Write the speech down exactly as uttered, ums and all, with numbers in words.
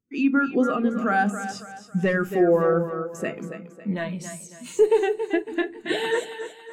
Ebert was unimpressed, therefore, same. Nice.